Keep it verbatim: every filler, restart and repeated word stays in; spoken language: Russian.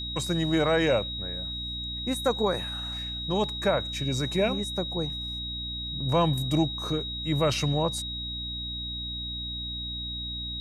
просто невероятные. Есть такой. Ну вот как, через океан? Есть такой. Вам вдруг и вашему отцу